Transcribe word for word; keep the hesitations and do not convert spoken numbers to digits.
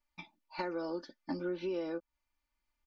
Herald and Review.